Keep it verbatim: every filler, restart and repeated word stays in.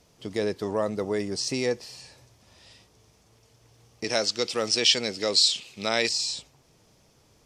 to get it to run the way you see it. It has good transition, it goes nice.